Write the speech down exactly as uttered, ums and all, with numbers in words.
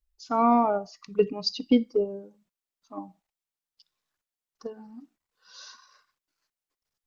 Ça, euh, c'est complètement stupide de, enfin, de-